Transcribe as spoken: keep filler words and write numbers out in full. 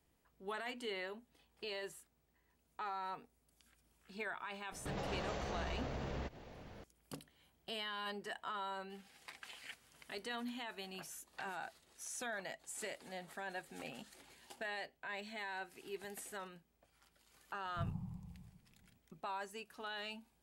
What I do is, um, here I have some Kato clay, and um, I don't have any uh, Cernit sitting in front of me, but I have even some um, Bozzy clay,